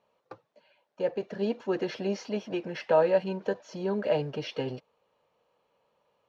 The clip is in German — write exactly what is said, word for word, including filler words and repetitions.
Der Betrieb wurde schließlich wegen Steuerhinterziehung eingestellt.